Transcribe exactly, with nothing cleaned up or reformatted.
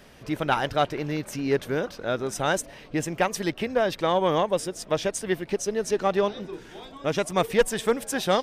die von der Eintracht initiiert wird. Also das heißt, hier sind ganz viele Kinder. Ich glaube, ja, was, jetzt, was schätzt du, wie viele Kids sind jetzt hier gerade hier unten? Ich schätze mal vierzig, fünfzig, ja?